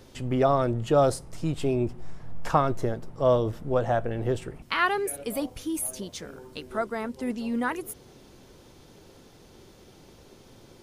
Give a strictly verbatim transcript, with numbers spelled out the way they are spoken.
beyond just teaching content of what happened in history. Adams is a peace teacher, a program through the United States